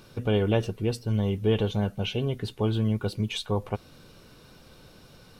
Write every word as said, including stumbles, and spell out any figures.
проявлять ответственное и бережное отношение к использованию космического пространства.